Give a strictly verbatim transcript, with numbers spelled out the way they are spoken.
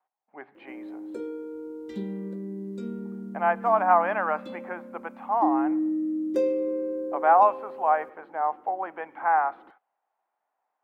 with Jesus. And I thought how interesting, because the baton of Alice's life has now fully been passed